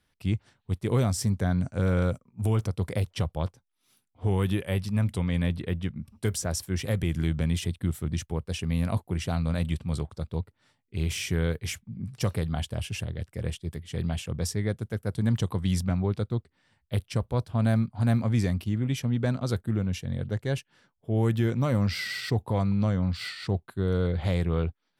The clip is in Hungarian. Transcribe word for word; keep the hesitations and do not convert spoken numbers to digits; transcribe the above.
ki, hogy ti olyan szinten ö, voltatok egy csapat, hogy egy, nem tudom én, egy, egy több száz fős ebédlőben is, egy külföldi sporteseményen akkor is állandóan együtt mozogtatok, és, és csak egymás társaságát kerestétek, és egymással beszélgettetek, tehát hogy nem csak a vízben voltatok egy csapat, hanem, hanem a vízen kívül is, amiben az a különösen érdekes, hogy nagyon sokan, nagyon sok helyről